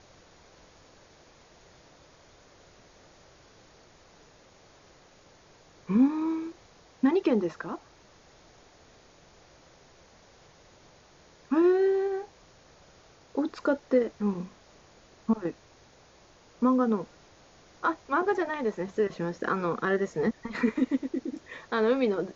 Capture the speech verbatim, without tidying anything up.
うーん、何県ですか？へえ、を使って、うん。はい。漫画の。あ、漫画じゃないですね。失礼しました。あの、あれですね。あの、海の